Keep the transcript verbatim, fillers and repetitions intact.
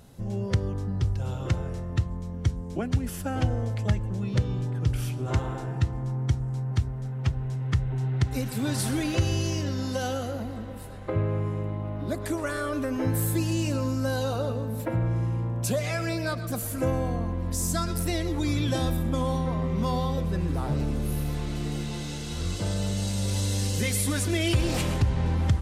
wouldn't die when we felt like we could fly. It was real love. Look around and feel love tearing up the floor. Something we love more, more than life. This was me.